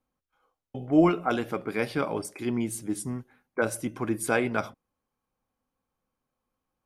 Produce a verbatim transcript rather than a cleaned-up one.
Obwohl alle Verbrecher aus Krimis wissen, dass die Polizei nach